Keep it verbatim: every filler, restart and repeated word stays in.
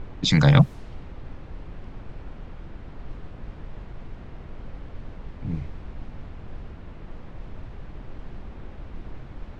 으신가요? 음.